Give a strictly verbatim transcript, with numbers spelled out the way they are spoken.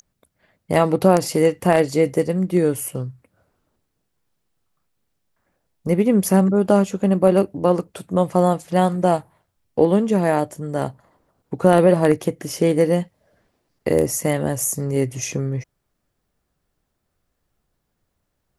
Yani bu tarz şeyleri tercih ederim diyorsun. Ne bileyim sen böyle daha çok hani balık, balık tutma falan filan da olunca hayatında bu kadar böyle hareketli şeyleri e, sevmezsin diye düşünmüş.